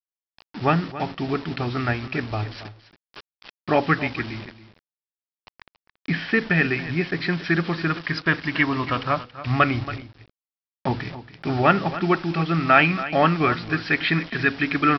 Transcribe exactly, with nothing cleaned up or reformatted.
One October दो हज़ार नौ के बाद से प्रॉपर्टी के लिए। इससे पहले ये सेक्शन सिर्फ और सिर्फ किस पे एप्लीकेबल होता था? मनी पे। ओके, तो वन अक्टूबर दो हज़ार नौ onwards this section is applicable on